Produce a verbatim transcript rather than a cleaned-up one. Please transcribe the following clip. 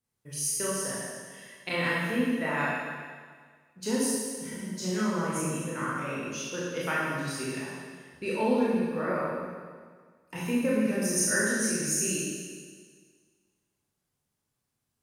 your skill set. And I think that just generalizing even our age, but if I can just do that, the older you grow, I think there becomes this urgency to see